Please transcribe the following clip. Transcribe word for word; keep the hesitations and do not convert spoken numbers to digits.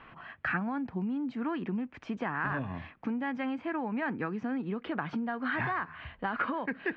강원 도민주로 이름을 붙이자. 어. 군 단장이 새로 오면 여기서는 이렇게 마신다고 하자라고